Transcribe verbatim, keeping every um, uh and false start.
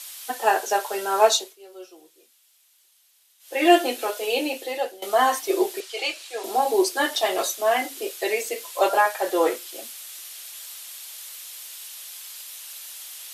za kojima vaše tijelo žudi. Prirodni proteini i prirodne masti u pikiritiju mogu značajno smanjiti rizik od raka dojke.